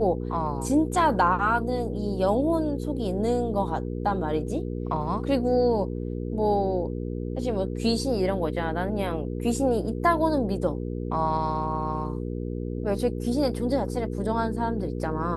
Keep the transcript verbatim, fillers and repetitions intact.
어, 진짜 나는 이 영혼 속에 있는 것 같단 말이지. 어, 그리고 뭐 사실 뭐 귀신 이런 거 있잖아. 나는 그냥 귀신이 있다고는 믿어. 어, 왜 저 귀신의 존재 자체를 부정하는 사람들 있잖아.